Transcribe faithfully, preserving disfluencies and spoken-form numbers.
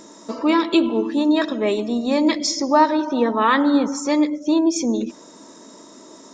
Dagi i yukin Iqbayliyen s twaɣit yeḍran yid-sen tin i sen-ifkan.